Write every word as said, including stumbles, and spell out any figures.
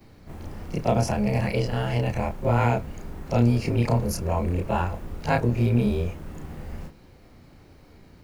ติดต่อประสานงานกับทาง เอช อาร์ ให้นะครับว่าตอนนี้คือมีกองทุนสำรองอยู่หรือเปล่าถ้าคุณพี่มี